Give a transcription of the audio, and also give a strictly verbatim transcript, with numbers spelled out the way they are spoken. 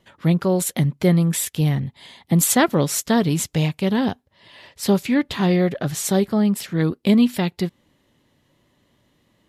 wrinkles, and thinning skin, and several studies back it up. So if you're tired of cycling through ineffective